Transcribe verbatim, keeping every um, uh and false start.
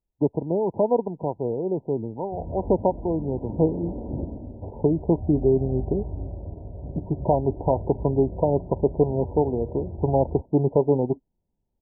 getirmeye utanırdım kafeye, öyle söyleyeyim. O, o setup'la oynuyordum. Şeyi çok iyi beğeniydi. İki tane haftasında iki tane paketini nasıl oluyordu? Cumartesi günü kazanıyorduk.